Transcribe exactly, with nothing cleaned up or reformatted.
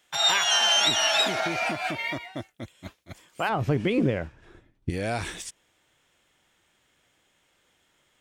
Wow, it's like being there. Yeah.